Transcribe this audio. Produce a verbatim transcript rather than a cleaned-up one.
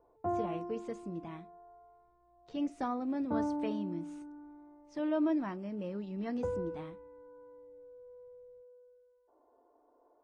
알고 있었습니다. King Solomon was famous. 솔로몬 왕은 매우 유명했습니다.